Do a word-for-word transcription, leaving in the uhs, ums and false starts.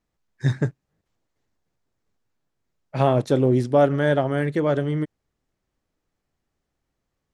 हाँ चलो, इस बार मैं रामायण के बारे में ही